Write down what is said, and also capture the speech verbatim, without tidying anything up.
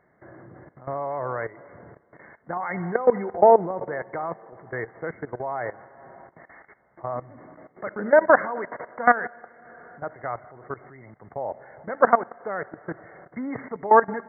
All right. Now, I know you all love that gospel today, especially the wives. Um, but remember how it starts. Not the gospel, the first reading from Paul. Remember how it starts. It says, be subordinate